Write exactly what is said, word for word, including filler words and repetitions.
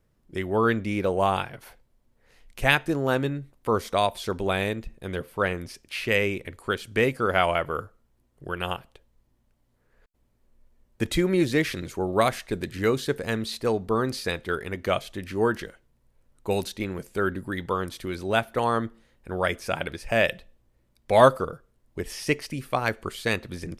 They were indeed alive. Captain Lemon, First Officer Bland, and their friends Che and Chris Baker, however, were not. The two musicians were rushed to the Joseph M. Still Burn Center in Augusta, Georgia. Goldstein with third-degree burns to his left arm and right side of his head. Barker with sixty-five percent of his